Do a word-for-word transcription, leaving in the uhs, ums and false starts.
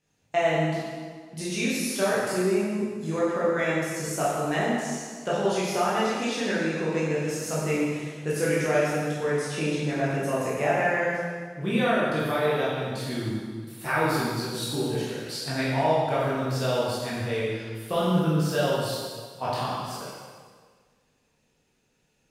And did you start doing your programs to supplement the holes you saw in education, or are you hoping that this is something that sort of drives them towards changing their methods altogether? We are divided up into thousands of school districts, and they all govern themselves and they fund themselves autonomously.